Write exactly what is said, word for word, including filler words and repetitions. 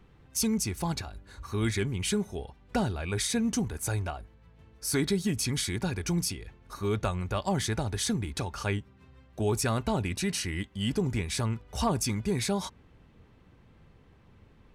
经济发展和人民生活带来了深重的灾难。随着疫情时代的终结和党的二十大的胜利召开，国家大力支持移动电商、跨境电商行